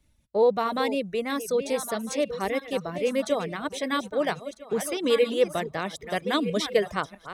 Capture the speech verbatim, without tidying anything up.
Obama ने बिना सोचे समझे भारत के बारे में जो अनाप शनाप बोला, उसे मेरे लिए बर्दाश्त करना मुश्किल था।